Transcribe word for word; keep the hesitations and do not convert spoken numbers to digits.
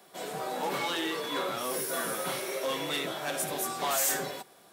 Hopefully, you know, your only pedestal supplier